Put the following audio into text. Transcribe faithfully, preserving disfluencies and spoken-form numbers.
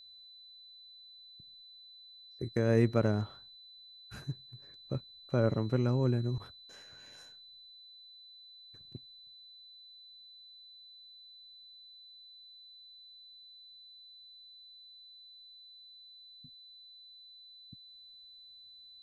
Se queda ahí para, pa- para romper la bola, ¿no?